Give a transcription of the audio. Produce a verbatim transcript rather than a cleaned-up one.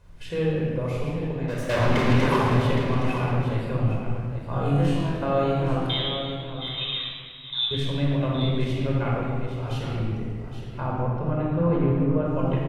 সে দর্শকদের কমে গেছে। এখন টিভিতে বাংলাদেশের মানুষ নাটক দেখেও না। আর ঈদের সময় তাও এই যে সময় মোটামুটি বেশিরভাগ নাটক আসে টিভিতে। আর বর্তমানে তো ইউটিউবার কন্টেন্ট